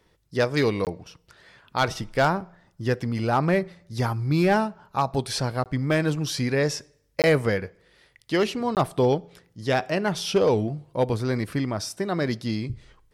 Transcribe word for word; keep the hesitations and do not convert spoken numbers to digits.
Για δύο λόγους. Αρχικά, γιατί μιλάμε για μία από τις αγαπημένες μου σειρές ever. Και όχι μόνο αυτό, για ένα show, όπως λένε οι φίλοι μας στην Αμερική,